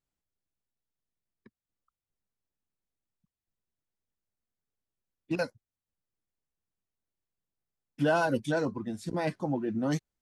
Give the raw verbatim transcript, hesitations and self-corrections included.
Cla- Claro, claro, porque encima es como que no es